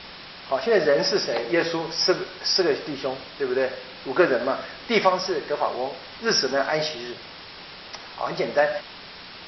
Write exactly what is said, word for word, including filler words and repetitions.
好，现在人是谁？耶稣四个四个弟兄，对不对？五个人嘛。地方是格法翁，日子呢安息日。好，很简单。